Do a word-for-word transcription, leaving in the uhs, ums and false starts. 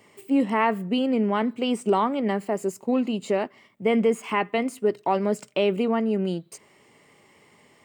If you have been in one place long enough as a school teacher, then this happens with almost everyone you meet.